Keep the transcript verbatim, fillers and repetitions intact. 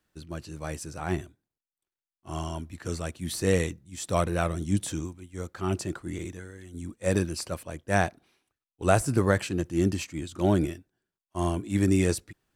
as much advice as I am. Um, because like you said, you started out on YouTube and you're a content creator and you edit and stuff like that. Well, that's the direction that the industry is going in. Um, even E S P